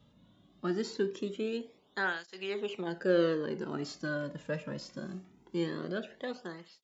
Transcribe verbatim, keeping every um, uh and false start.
Was it Tsukiji? Ah, Tsukiji fish market, like the oyster, the fresh oyster. Yeah, that was, that was nice.